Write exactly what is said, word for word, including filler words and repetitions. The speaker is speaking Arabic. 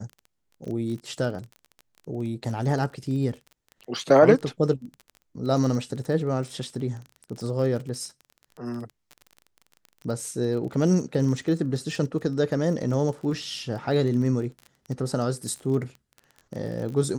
وتشتغل، وكان عليها العاب كتير. حاولت واشتغلت. بقدر. لا، ما انا ما اشتريتهاش بقى، ما عرفتش اشتريها، كنت صغير لسه. مم. بس وكمان كان مشكله البلاي ستيشن اتنين كده ده كمان ان هو ما فيهوش حاجه للميموري. انت مثلا عايز تستور آه، جزء